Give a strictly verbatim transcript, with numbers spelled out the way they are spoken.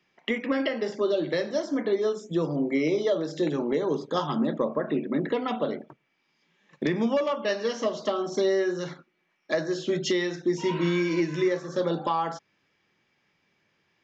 Treatment and disposal, dangerous materials जो होंगे या वेस्टेज होंगे उसका हमें प्रॉपर ट्रीटमेंट करना पड़ेगा। Removal of dangerous substances as a switches, PCB, easily accessible parts,